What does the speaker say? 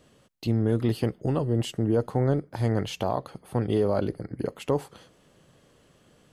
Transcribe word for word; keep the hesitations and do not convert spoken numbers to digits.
Die möglichen unerwünschten Wirkungen hängen stark vom jeweiligen Wirkstoff